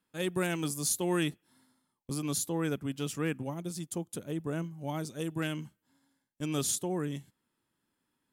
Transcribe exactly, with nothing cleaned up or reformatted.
Abraham is the story, was in the story that we just read. Why does he talk to Abraham? Why is Abraham in the story?